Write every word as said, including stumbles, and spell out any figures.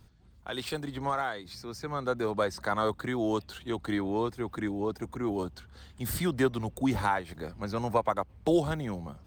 Alexandre de Moraes, se você mandar derrubar esse canal, eu crio outro, eu crio outro, eu crio outro, eu crio outro. Enfia o dedo no cu e rasga, mas eu não vou apagar porra nenhuma.